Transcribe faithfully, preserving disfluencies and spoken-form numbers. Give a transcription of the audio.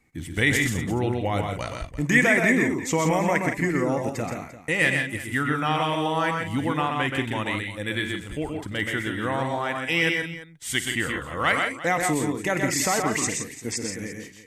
is based in the World Wide Web. Indeed I do. So I'm on my computer all the time. And if you're not online, you are not making money, and it is important to make sure that you're online and secure, all right? Absolutely. Got to be cyber safe this day and age.